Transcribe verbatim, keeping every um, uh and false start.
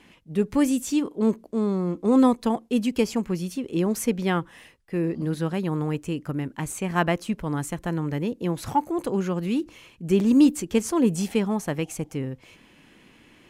De positive, on, on, on entend éducation positive et on sait bien que nos oreilles en ont été quand même assez rabattues pendant un certain nombre d'années et on se rend compte aujourd'hui des limites. Quelles sont les différences avec cette... Euh,